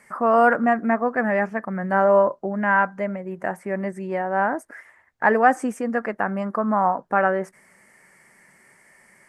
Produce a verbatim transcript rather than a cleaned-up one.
Mejor, me, me acuerdo que me habías recomendado una app de meditaciones guiadas, algo así siento que también como para des-